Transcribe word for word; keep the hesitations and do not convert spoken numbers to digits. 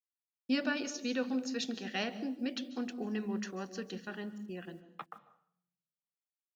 Hierbei ist wiederum zwischen Geräten mit und ohne Motor zu differenzieren.